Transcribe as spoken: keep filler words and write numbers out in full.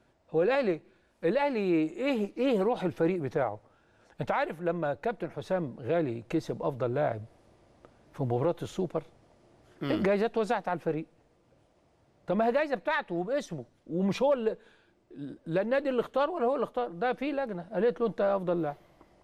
هو الاهلي الاهلي ايه ايه روح الفريق بتاعه؟ انت عارف لما كابتن حسام غالي كسب افضل لاعب في مباراه السوبر، الجائزه اتوزعت على الفريق. طب ما هي جائزه بتاعته وباسمه، ومش هو اللي لا النادي اللي اختار ولا هو اللي اختار، ده في لجنه قالت له انت افضل لاعب.